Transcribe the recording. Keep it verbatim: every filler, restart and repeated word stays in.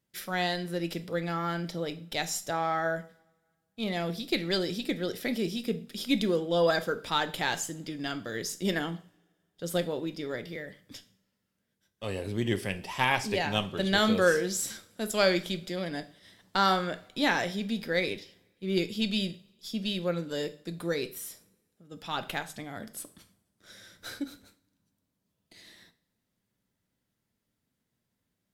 friends that he could bring on to like guest star. You know, he could really, he could really, frankly, he could, he could do a low effort podcast and do numbers, you know, just like what we do right here. Oh yeah, because we do fantastic yeah, numbers. The numbers. That's why we keep doing it. Um, yeah, he'd be great. He'd be, he'd be, he'd be one of the, the greats of the podcasting arts.